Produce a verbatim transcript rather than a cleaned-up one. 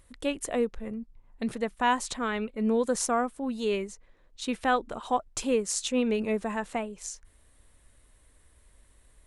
gates open, and for the first time in all the sorrowful years, she felt the hot tears streaming over her face.